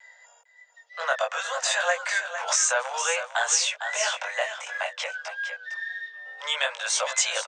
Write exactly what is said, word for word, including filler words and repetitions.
On n'a pas besoin de faire la queue pour savourer un superbe latte macchiato, ni même de sortir